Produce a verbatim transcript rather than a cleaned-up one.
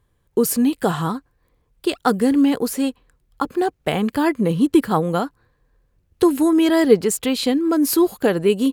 اس نے کہا کہ اگر میں اسے اپنا پین کارڈ نہیں دکھاؤں گا تو وہ میرا رجسٹریشن منسوخ کر دے گی۔